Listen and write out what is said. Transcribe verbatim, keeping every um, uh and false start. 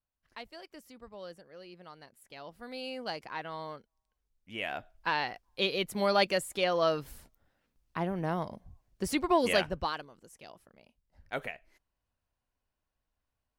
I feel like the Super Bowl isn't really even on that scale for me. Like, I don't. Yeah. Uh, it, it's more like a scale of, I don't know. The Super Bowl is yeah. like the bottom of the scale for me. Okay.